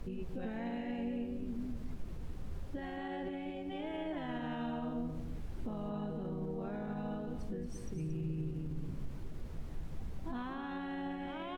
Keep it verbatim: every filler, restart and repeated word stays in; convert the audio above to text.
Be brave, letting it out for the world to see. I